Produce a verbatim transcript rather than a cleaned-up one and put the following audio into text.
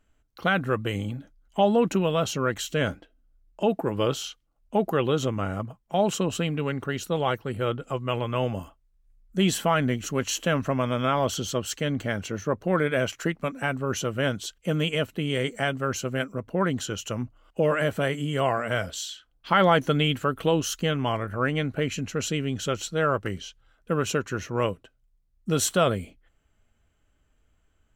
Cladribine, although to a lesser extent. Ocrevus, ocrelizumab, also seemed to increase the likelihood of melanoma. These findings, which stem from an analysis of skin cancers reported as treatment adverse events in the F D A Adverse Event Reporting System, or F A E R S, highlight the need for close skin monitoring in patients receiving such therapies, the researchers wrote. The study,